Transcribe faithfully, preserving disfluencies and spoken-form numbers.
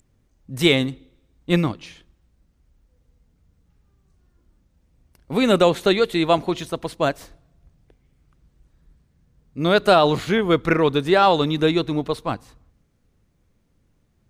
день и ночь. Вы иногда устаете, и вам хочется поспать. Но эта лживая природа дьявола не дает ему поспать.